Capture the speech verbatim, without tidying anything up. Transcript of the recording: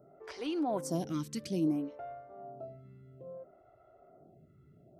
Clean water after cleaning.